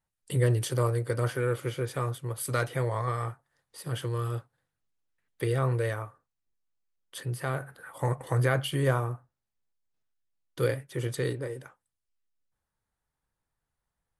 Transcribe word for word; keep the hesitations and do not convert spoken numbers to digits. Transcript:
应该你知道那个当时不是像什么四大天王啊，像什么 Beyond 的呀，陈家黄黄家驹呀，对，就是这一类的。